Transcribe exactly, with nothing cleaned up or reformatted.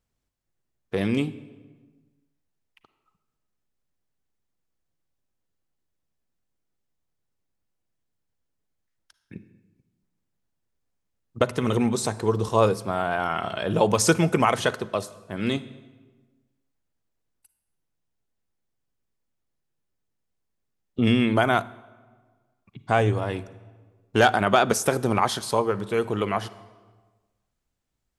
فاهمني؟ بكتب من غير ما ابص على الكيبورد خالص، ما لو بصيت ممكن ما اعرفش اكتب اصلا، فاهمني؟ امم ما انا ايوه ايوه. لا انا بقى بستخدم العشر صوابع بتوعي كلهم عشر.